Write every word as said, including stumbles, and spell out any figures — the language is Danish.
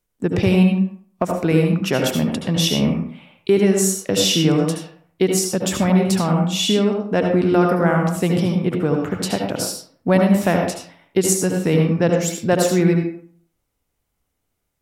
the pain of blame, judgment, and shame. It is a shield. It's a twenty-ton shield that we lug around thinking it will protect us, when in fact, it's the thing that, that's really